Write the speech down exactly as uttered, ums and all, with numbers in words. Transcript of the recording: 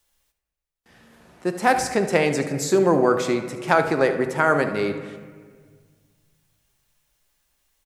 The text contains a consumer worksheet to calculate retirement need